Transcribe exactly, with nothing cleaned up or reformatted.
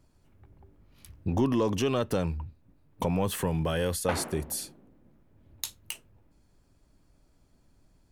Goodluck Jonathan comot from Bayelsa State.